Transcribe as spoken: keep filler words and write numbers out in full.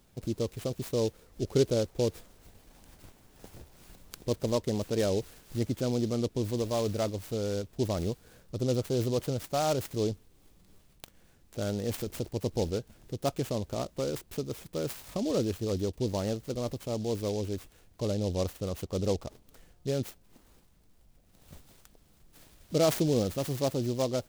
Póki to kieszonki są ukryte pod, pod kawałkiem materiału, dzięki czemu nie będą powodowały dragów w pływaniu. Natomiast jak sobie zobaczymy stary strój, ten jeszcze przedpotopowy, to ta kieszonka to jest, to jest hamulec, jeśli chodzi o pływanie, do tego na to trzeba było założyć kolejną warstwę, na przykład rołka. Więc reasumując, na co zwracać uwagę,